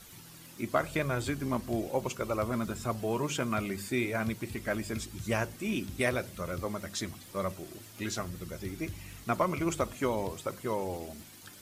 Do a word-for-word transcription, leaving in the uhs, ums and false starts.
Υπάρχει ένα ζήτημα που, όπως καταλαβαίνετε, θα μπορούσε να λυθεί αν υπήρχε καλή θέληση. Γιατί, γέλατε τώρα εδώ μεταξύ μας, τώρα που κλείσαμε με τον καθηγητή, να πάμε λίγο στα πιο, στα πιο